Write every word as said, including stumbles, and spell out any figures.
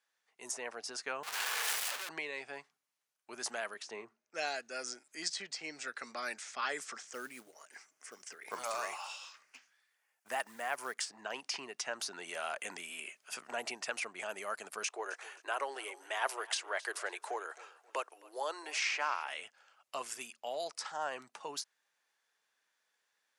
in San Francisco. That doesn't mean anything with this Mavericks team. Nah, it doesn't. These two teams are combined five for thirty-one from three. From three. Oh. That Mavericks nineteen attempts in the uh, in the nineteen attempts from behind the arc in the first quarter, not only a Mavericks record for any quarter, but one shy of the all-time post